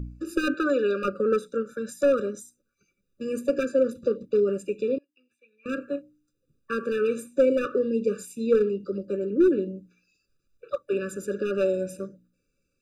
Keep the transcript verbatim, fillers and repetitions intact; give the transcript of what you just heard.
trato de lema con los profesores, en este caso los doctores, que quieren enseñarte a través de la humillación y como que del bullying. ¿Qué opinas acerca de eso?